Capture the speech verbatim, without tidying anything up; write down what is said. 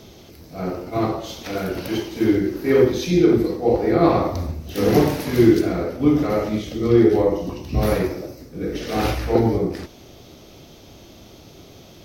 uh, parts uh, just to fail to see them for what they are. So I want to uh, look at these familiar ones and try and extract from them